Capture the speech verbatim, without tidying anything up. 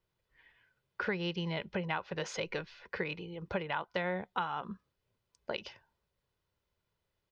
creating it, putting out for the sake of creating and putting out there. Um, like,